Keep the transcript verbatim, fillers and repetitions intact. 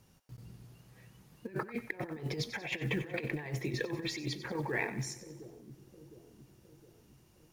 The Greek government is pressured to recognize these overseas programs.